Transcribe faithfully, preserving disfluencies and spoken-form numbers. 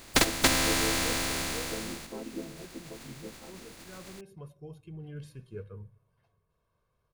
Связанный с Московским университетом.